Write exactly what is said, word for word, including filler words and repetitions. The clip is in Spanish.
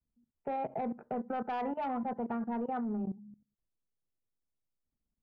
te e- explotarían, o sea, te cansarían menos.